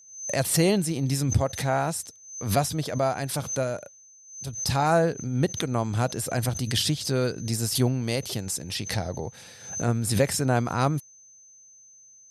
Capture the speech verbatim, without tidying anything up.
erzählen sie in diesem Podcast, was mich aber einfach da total mitgenommen hat, ist einfach die Geschichte dieses jungen Mädchens in Chicago. Ähm, sie wächst in einem armen